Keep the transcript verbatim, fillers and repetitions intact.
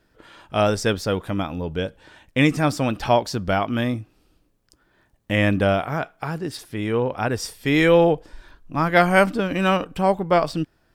Uh, this episode will come out in a little bit. Anytime someone talks about me, and uh, I, I just feel, I just feel like I have to, you know, talk about some.